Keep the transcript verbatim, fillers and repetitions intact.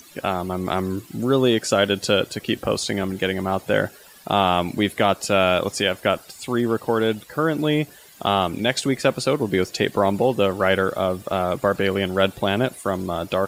Um, I'm I'm really excited to to keep posting them and getting them out there. Um, we've got uh, let's see, I've got three recorded currently. Um, next week's episode will be with Tate Brumble, the writer of uh, Barbalian Red Planet from uh, Dark